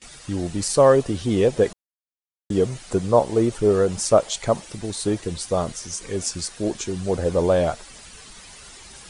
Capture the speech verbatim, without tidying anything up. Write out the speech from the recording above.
You will be sorry to hear that William did not leave her in such comfortable circumstances as his fortune would have allowed.